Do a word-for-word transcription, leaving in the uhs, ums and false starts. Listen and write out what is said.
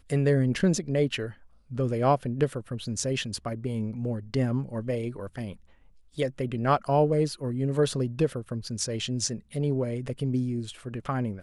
In their intrinsic nature, though they often differ from sensations by being more dim or vague or faint, yet they do not always or universally differ from sensations in any way that can be used for defining them.